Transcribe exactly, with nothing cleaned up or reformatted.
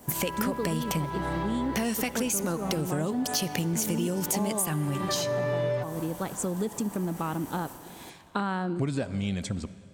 Thick cut bacon, perfectly smoked over oak chippings for the ultimate sandwich. Quality of life, so lifting from the bottom up. Um, what does that mean in terms of